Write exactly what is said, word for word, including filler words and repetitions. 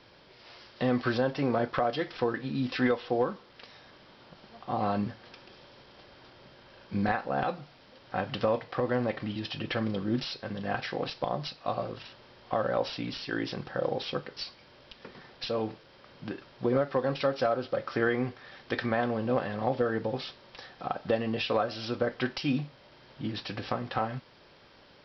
am presenting my project for E E three oh four on MATLAB. I've developed a program that can be used to determine the roots and the natural response of R L C series and parallel circuits. So the way my program starts out is by clearing the command window and all variables, uh, then initializes a vector t used to define time.